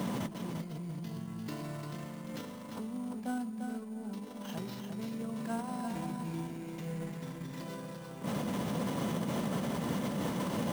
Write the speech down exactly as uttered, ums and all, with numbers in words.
孤单的我还是没有改变。